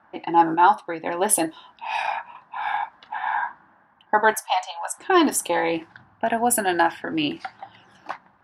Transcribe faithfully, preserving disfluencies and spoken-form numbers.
and I'm a mouth breather. Listen. Herbert's panting was kind of scary, but it wasn't enough for me.